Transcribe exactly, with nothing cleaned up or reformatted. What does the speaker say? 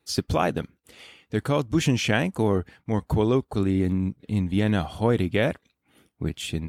supply them. They're called Busch und Schenk, or more colloquially in, in Vienna, Heuriger, which in